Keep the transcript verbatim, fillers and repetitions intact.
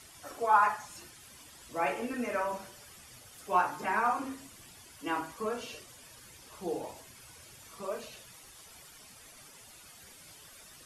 squats, right in the middle, squat down, now push, pull, push,